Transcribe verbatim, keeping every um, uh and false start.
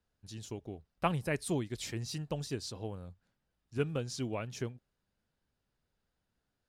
已经说过，当你在做一个全新东西的时候呢，人们是完全